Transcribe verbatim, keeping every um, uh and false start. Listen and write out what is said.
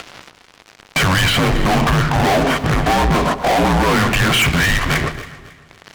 Teresa, Mildred, Rolf, and Rhonda all arrived yesterday evening.